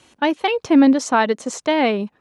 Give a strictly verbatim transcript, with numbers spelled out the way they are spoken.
I thanked him and decided to stay.